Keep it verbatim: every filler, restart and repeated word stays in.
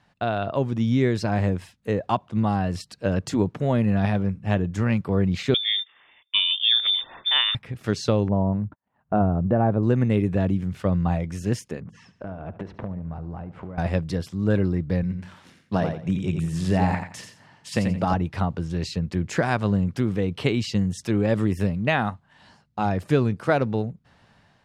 Uh, over the years, I have uh, optimized uh, to a point, and I haven't had a drink or any sugar for so long uh, that I've eliminated that even from my existence uh, at this point in my life, where I have just literally been like, like the exact same, same body composition through traveling, through vacations, through everything. Now, I feel incredible.